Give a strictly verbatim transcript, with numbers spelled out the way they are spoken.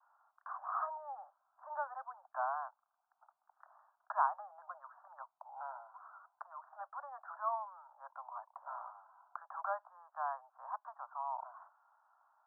가만히 생각을 해보니까 그 안에 있는 건 욕심이었고 음. 그 욕심의 뿌리는 두려움이었던 것 같아요. 음. 그 두 가지가 이제 합해져서 음.